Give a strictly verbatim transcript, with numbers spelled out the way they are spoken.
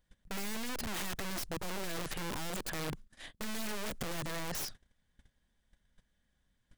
Merriment and happiness bubble out of him all the time, no matter what the weather is.